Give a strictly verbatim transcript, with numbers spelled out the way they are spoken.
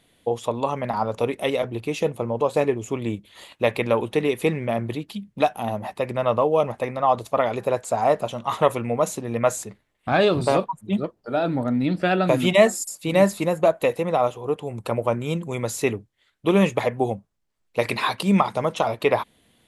اوصل لها من على طريق اي ابلكيشن، فالموضوع سهل الوصول ليه. لكن لو قلت لي فيلم امريكي، لا، أنا محتاج ان انا ادور، محتاج ان انا اقعد اتفرج عليه ثلاث ساعات عشان اعرف الممثل اللي مثل. ايوه فاهم بالظبط قصدي؟ بالظبط، لا المغنيين فعلا. ففي ناس في ناس في ناس بقى بتعتمد على شهرتهم كمغنيين ويمثلوا، دول أنا مش بحبهم. لكن حكيم ما اعتمدش على كده.